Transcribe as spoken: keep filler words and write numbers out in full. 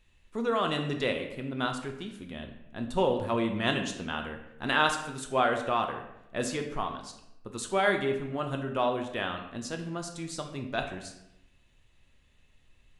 Further on in the day came the master thief again, and told how he had managed the matter, and asked for the squire's daughter, as he had promised. But the squire gave him one hundred dollars down, and said he must do something better.